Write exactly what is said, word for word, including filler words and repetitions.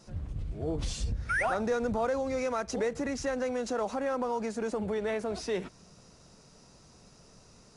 오씨. 남대현은 벌의 공격에 마치 매트릭스 한 장면처럼 화려한 방어 기술을 선보이는 혜성씨.